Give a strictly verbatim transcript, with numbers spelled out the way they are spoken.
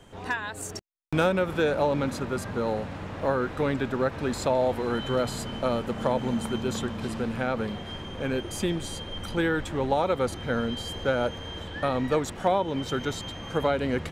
Passed. None of the elements of this bill are going to directly solve or address uh, the problems the district has been having. And it seems clear to a lot of us parents that um, those problems are just providing a